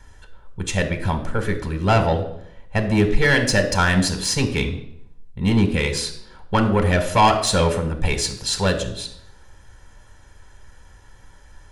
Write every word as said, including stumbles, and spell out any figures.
which had become perfectly level, had the appearance at times of sinking. In any case, one would have thought so from the pace of the sledges.